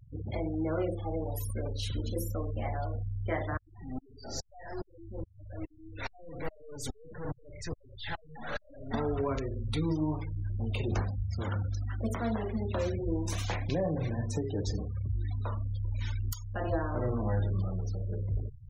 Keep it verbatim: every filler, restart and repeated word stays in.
and knowing it's having a switch, which is so ghetto. Ghetto. I know what to do. Okay. So. It's fine, you can join me. No, no, no, take your time. But yeah. I don't know why I didn't know this.